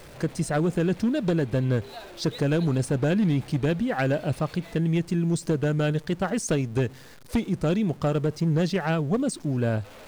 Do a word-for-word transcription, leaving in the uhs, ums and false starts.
كالتسعة وثلاثين بلدا شكل مناسبة للانكباب على آفاق التنمية المستدامة لقطاع الصيد في إطار مقاربة ناجعة ومسؤولة.